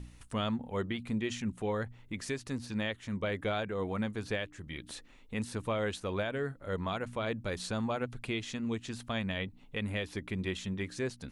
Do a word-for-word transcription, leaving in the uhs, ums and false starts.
from or be conditioned for existence and action by God or one of his attributes, insofar as the latter are modified by some modification which is finite and has a conditioned existence.